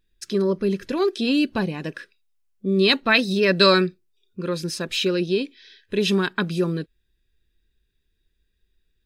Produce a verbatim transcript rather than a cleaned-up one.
Скинула по электронке и порядок. «Не поеду», — грозно сообщила ей, прижимая объемный